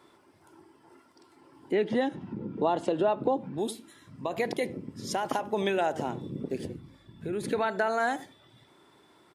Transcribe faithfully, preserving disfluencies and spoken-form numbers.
एक ये वार सेल जो आपको बूस्ट बकेट के साथ आपको मिल रहा था, देखिए। फिर उसके बाद डालना है